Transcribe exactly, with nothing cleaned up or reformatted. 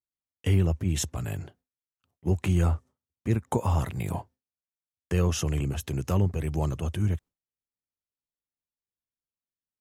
Eila Piispanen. Lukija Pirkko Aarnio. Teos on ilmestynyt alun perin vuonna tuhatyhdeksänsataa.